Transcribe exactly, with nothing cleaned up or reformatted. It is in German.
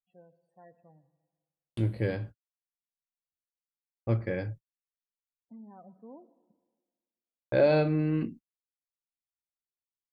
Zeitung. Okay. Okay. Ja, und du? Ähm,